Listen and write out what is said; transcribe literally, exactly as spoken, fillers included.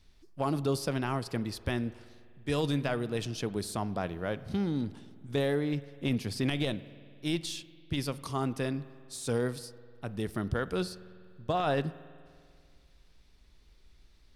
One of those seven hours can be spent building that relationship with somebody, right? Hmm, very interesting. Again, each piece of content serves a different purpose, but